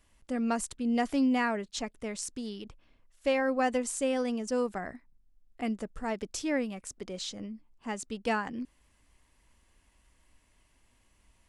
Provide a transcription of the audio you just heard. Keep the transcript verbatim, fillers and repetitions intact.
There must be nothing now to check their speed. Fair weather sailing is over, and the privateering expedition has begun.